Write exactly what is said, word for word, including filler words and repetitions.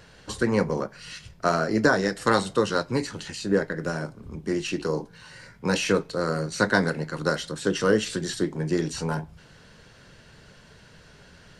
просто не было. И да, я эту фразу тоже отметил для себя, когда перечитывал насчет сокамерников, да, что все человечество действительно делится на